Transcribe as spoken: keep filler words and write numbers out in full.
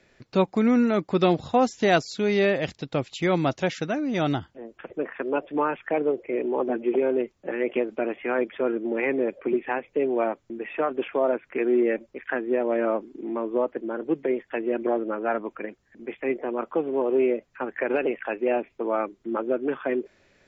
تا کنون کدام خواستی از سوی اختطافچی‌ها مطرح شده یا نه؟ قسم خدمت ما عرض کردم که ما در جریان یکی از بررسی‌های بسیار مهم پلیس هستیم و بسیار دشوار است که روی این قضیه و یا موضوعات مربوط به این قضیه ابراز نظر بکنیم. بیشترین تمرکز ما روی حل کردن این قضیه است و معذرت می‌خوایم